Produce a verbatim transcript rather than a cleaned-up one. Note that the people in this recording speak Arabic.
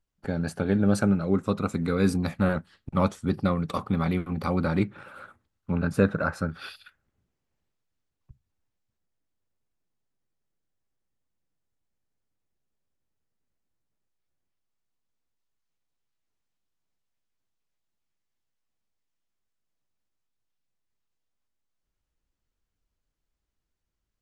كان نستغل مثلا اول فتره في الجواز ان احنا نقعد في بيتنا ونتاقلم عليه ونتعود عليه، ولا نسافر احسن؟